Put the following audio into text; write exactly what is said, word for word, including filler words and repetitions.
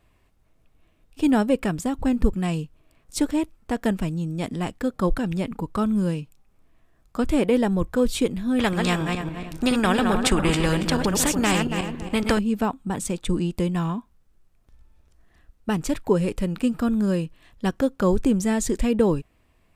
Khi nói về cảm giác quen thuộc này, trước hết ta cần phải nhìn nhận lại cơ cấu cảm nhận của con người. Có thể đây là một câu chuyện hơi lằng nhằng, nhưng nó là một chủ đề lớn trong cuốn sách này, nên tôi hy vọng bạn sẽ chú ý tới nó. Bản chất của hệ thần kinh con người là cơ cấu tìm ra sự thay đổi.